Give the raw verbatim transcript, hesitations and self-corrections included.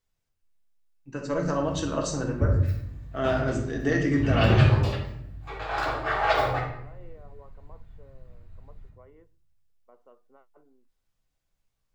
انت اتفرجت على ماتش الارسنال اللي فات؟ انا أنا اتضايقت جدا عليه والله. والله هو كان ماتش كان ماتش كويس. بس أرسنال